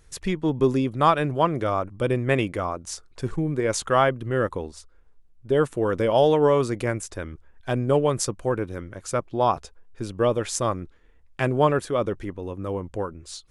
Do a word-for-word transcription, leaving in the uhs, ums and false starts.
These people believed not in one God, but in many gods, to whom they ascribed miracles. Therefore they all arose against him, and no one supported him except Lot, his brother's son, and one or two other people of no importance.